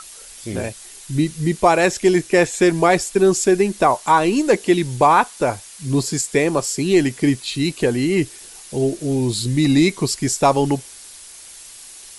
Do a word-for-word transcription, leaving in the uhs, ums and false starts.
Né? Me, me parece que ele quer ser mais transcendental. Ainda que ele bata no sistema, assim, ele critique ali o, os milicos que estavam no